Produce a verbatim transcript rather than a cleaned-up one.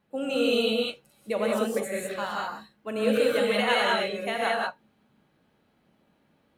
พรุ่งนี้เดี๋ยววันศุกร์ไปซื้อค่ะวันนี้ก็คือยังไม่ได้อะไรแค่แบบ